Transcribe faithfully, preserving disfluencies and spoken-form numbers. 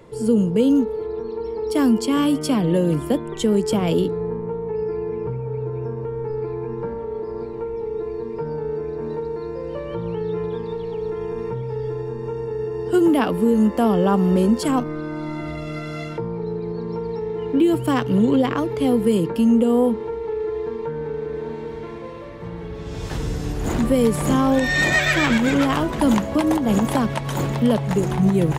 dùng binh. Chàng trai trả lời rất trôi chảy. Hưng Đạo Vương tỏ lòng mến trọng, đưa Phạm Ngũ Lão theo về kinh đô. Về sau, Phạm Ngũ Lão cầm quân đánh giặc, lập được nhiều